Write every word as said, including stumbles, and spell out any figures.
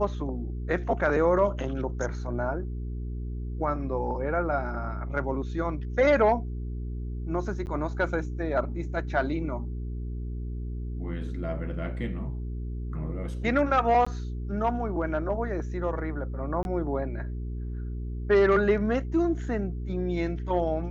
su época de oro en lo personal cuando era la revolución, pero no sé si conozcas a este artista Chalino. Pues la verdad que no, no lo escucho. Tiene una voz no muy buena, no voy a decir horrible, pero no muy buena, pero le mete un sentimiento,